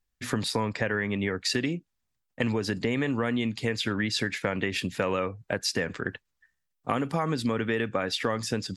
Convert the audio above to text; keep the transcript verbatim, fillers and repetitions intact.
from Sloan Kettering in New York City and was a Damon Runyon Cancer Research Foundation Fellow at Stanford. Anupam is motivated by a strong sense of